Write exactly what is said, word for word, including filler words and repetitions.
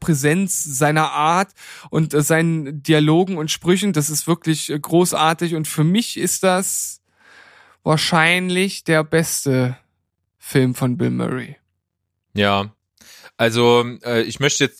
Präsenz seiner Art und äh, seinen Dialogen und Sprüchen. Das ist wirklich äh, großartig und für mich ist das wahrscheinlich der beste Film von Bill Murray. Ja, also äh, ich möchte jetzt